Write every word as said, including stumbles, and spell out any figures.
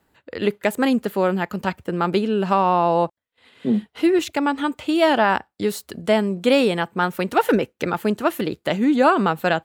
lyckas man inte få den här kontakten man vill ha och mm. hur ska man hantera just den grejen att man får inte vara för mycket, man får inte vara för lite. Hur gör man för att